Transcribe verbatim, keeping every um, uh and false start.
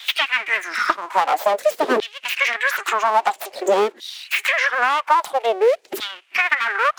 Voilà, c'est un triste rendez-vous parce qu'aujourd'hui c'est un jour particulier. C'est un jour contre le début d'un cadre